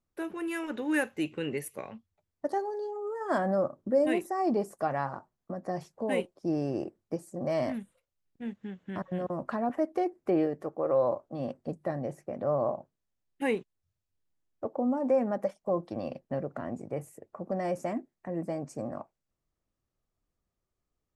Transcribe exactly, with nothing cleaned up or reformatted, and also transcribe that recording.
パタゴニアはどうやって行くんですか？パタゴニアは、あの、ブエはい。ノスアイレスからまた飛行はい。機ですね。うん。うん、うん、うん、うん。あの、カラフェテっていうところに行ったんですけど、はい。そこまでまた飛行機に乗る感じです。国内線、アルゼンチンの。